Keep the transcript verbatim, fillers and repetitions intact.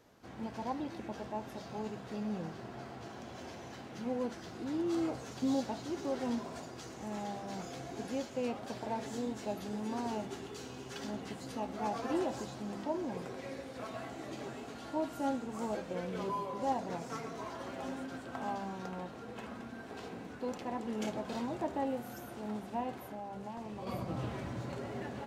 на кораблике покататься по реке Нил. Вот, и мы пошли тоже, где-то эта прогулка занимает, может, часа два-три, я точно не помню, по центру города он едет, туда обратно. Тот корабль, на котором мы катались, называется Найло Морской.